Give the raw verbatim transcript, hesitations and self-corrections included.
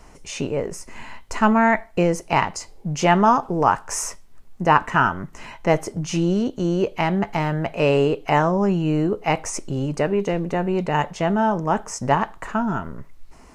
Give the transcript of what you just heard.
she is. Tamar is at gemma lux dot com. That's G E M M A L U X E, w w w dot gemma lux dot com.